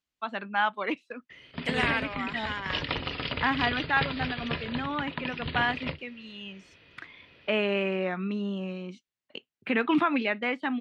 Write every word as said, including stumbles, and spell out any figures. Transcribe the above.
pasar nada por eso. Claro, ajá. Ajá, él me estaba contando como que no, es que lo que pasa es que mis, eh, mis, creo que un familiar de él se